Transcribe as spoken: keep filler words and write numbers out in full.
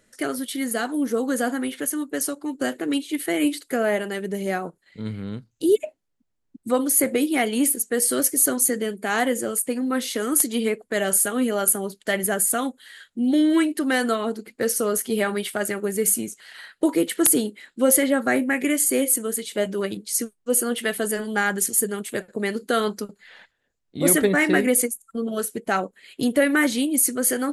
que elas utilizavam o jogo exatamente pra ser uma pessoa completamente diferente do que ela era na vida real. Uhum. E vamos ser bem realistas, pessoas que são sedentárias, elas têm uma chance de recuperação em relação à hospitalização muito menor do que pessoas que realmente fazem algum exercício. Porque, tipo assim, você já vai emagrecer se você estiver doente, se você não estiver fazendo nada, se você não estiver comendo tanto. E eu Você vai pensei, emagrecer estando no hospital. Então, imagine se você não